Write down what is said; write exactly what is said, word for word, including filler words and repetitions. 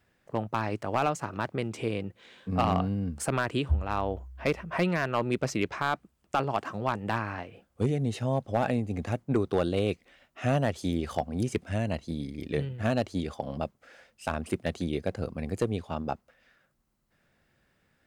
ลงไปแต่ว่าเราสามารถเมนเทนเอ่อสมาธิของเราให้ให้งานเรามีประสิทธิภาพตลอดทั้งวันได้เฮ้ยอันนี้ชอบเพราะว่าจริงๆถ้าดูตัวเลขห้านาทีของยี่สิบห้านาทีหรือห้านาทีของแบบสามสิบนาทีก็เถอะมันก็จะมีความแบบ